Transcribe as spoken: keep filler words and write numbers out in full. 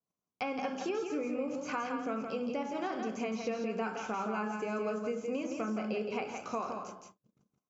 An appeal to remove Tan from indefinite detention without trial last year was dismissed from the apex court.